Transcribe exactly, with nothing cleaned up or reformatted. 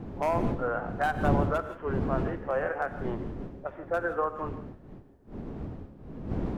ما در دوازده تا تولید کننده تایر هستیم و سیصد هزار تن